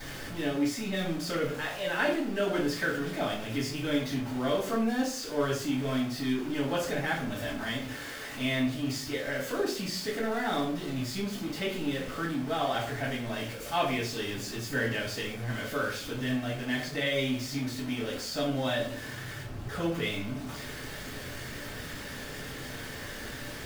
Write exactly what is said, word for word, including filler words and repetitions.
you know, we see him sort of, and I didn't know where this character was going. Like, is he going to grow from this, or is he going to, you know, what's going to happen with him, right? And he's, at first, he's sticking around, and he seems to be taking it pretty well after having, like, obviously, it's, it's very devastating for him at first, but then, like, the next day, he seems to be, like, somewhat coping.